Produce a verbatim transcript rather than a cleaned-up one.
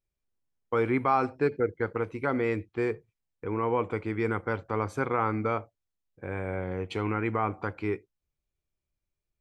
Poi ribalte perché praticamente eh, una volta che viene aperta la serranda eh, c'è una ribalta che